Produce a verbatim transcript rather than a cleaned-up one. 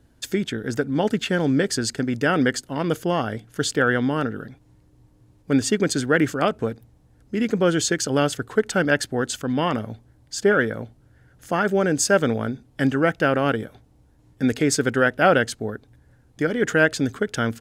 This feature is that multi-channel mixes can be downmixed on the fly for stereo monitoring. When the sequence is ready for output, Media Composer six allows for QuickTime exports for mono, stereo, five one and seven one, and direct-out audio. In the case of a direct-out export, the audio tracks in the QuickTime